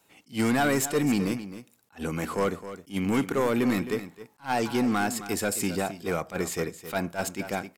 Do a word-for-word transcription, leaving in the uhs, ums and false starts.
Y una vez termine, a lo mejor y muy probablemente a alguien más esa silla le va a parecer fantástica